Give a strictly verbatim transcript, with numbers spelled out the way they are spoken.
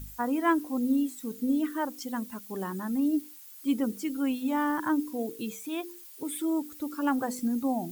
आरि रांख'नि सुतनि हार थिरांथाखौ लानानै दिदोमथि गैयैआ आंखौ एसे उसु खुथु खालामगासिनो दं।